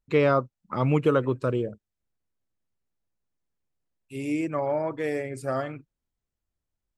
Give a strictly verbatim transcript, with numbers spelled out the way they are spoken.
que a, a muchos les gustaría. Y no, que saben,